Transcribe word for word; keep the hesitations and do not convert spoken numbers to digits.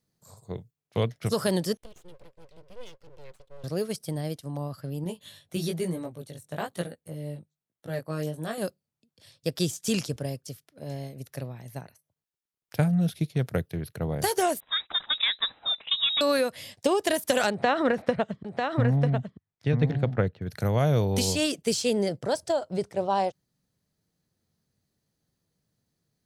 От... Слухай, ну це точно приклад людини, яка дає можливості навіть в умовах війни. Ти єдиний, мабуть, ресторатор, е, про якого я знаю, який стільки проєктів е, відкриває зараз. Та, ну скільки я проєктів відкриваю? Та, да. Тут ресторан, там ресторан, там mm. ресторан. Я декілька mm. проєктів відкриваю. Ти ще, ти ще й не просто відкриваєш